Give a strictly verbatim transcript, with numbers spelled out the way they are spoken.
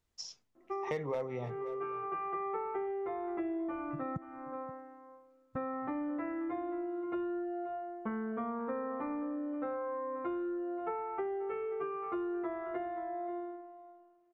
حلو قوي يعني.